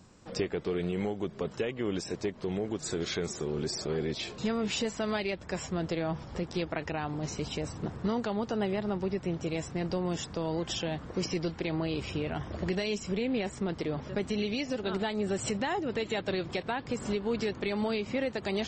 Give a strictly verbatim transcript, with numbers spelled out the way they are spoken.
Те, которые не могут, подтягивались, а те, кто могут, совершенствовались в своей речи. Я вообще сама редко смотрю такие программы, если честно. Но кому-то, наверное, будет интересно. Я думаю, что лучше пусть идут прямые эфиры. Когда есть время, я смотрю. По телевизору, когда они заседают, вот эти отрывки. А так, если будет прямой эфир, это, конечно,